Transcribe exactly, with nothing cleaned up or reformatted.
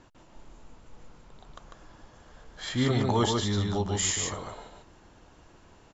фильм гости из будущего